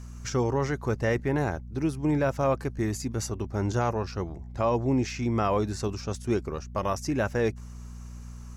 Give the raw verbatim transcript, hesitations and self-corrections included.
شەو ڕۆژێک کۆتایی پێنات دروستبوونی لافاوەکە پێویستی بە سەد و پەنجا ڕۆژە بوو تاوابوونیشی ماوەی دووسەد و شەست و یەک ڕۆژ بەڕاستی لافاوێک